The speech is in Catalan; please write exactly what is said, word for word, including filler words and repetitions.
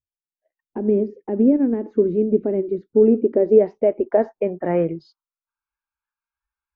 A més, havien anat sorgint diferències polítiques i estètiques entre ells.